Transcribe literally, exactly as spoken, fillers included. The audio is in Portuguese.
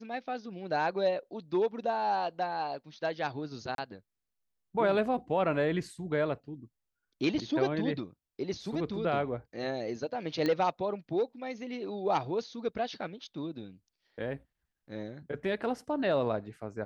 mais fácil do mundo. A água é o dobro da, da quantidade de arroz usada. Bom, ela evapora, né? Ele suga ela tudo. Ele suga Então ele tudo. Ele suga suga tudo a tudo. água. É, exatamente. Ela evapora um pouco, mas ele, o arroz suga praticamente tudo. É. É. Eu tenho aquelas panelas lá de fazer